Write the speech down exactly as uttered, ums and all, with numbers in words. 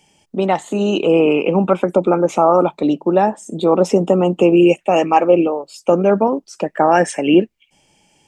Mira, sí, eh, es un perfecto plan de sábado las películas. Yo recientemente vi esta de Marvel, los Thunderbolts, que acaba de salir.